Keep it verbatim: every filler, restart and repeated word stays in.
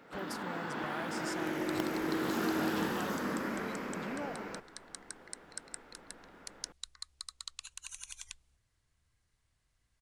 Colts fans' bias aside, did you know?